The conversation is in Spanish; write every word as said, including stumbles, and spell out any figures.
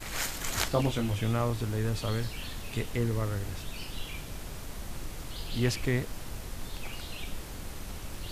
Estamos emocionados de la idea de saber que Él va a regresar. Y es que